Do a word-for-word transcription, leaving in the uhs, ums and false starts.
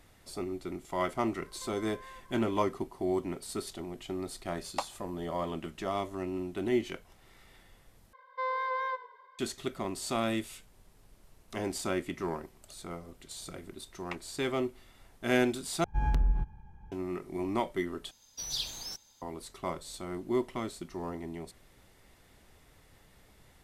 and five hundred. So they're in a local coordinate system, which in this case is from the island of Java in Indonesia. Just click on save and save your drawing. So I'll just save it as drawing seven, and will not be returned while it's closed. So we'll close the drawing and you'll